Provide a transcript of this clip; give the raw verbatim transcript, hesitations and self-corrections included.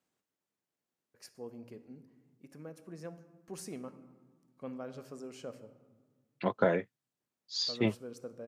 Exploding Kitten, e tu metes, por exemplo, por cima, quando vais a fazer o shuffle. Ok. Estás a perceber a estratégia?